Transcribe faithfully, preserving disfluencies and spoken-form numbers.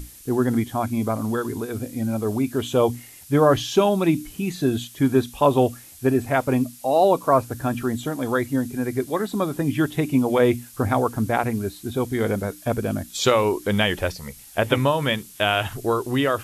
that we're going to be talking about on Where We Live in another week or so. There are so many pieces to this puzzle that is happening all across the country and certainly right here in Connecticut. What are some of the things you're taking away from how we're combating this, this opioid ep- epidemic? So, and now you're testing me. At the moment, uh, we're, we are